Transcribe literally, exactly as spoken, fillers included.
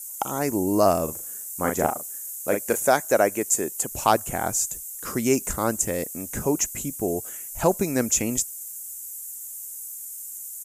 I love my job. Like the fact that I get to, to podcast, create content, and coach people, helping them change